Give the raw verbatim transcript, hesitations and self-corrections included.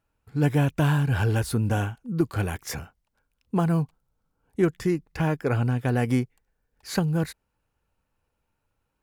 लगातार हल्ला सुन्दा दुःख लाग्छ, मानौँ यो ठिकठाक रहनाका लागि सङ्घर्ष